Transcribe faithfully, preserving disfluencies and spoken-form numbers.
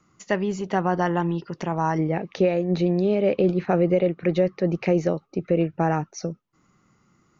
Questa visita va dall'amico Travaglia, che è ingegnere e gli fa vedere il progetto di Caisotti per il palazzo.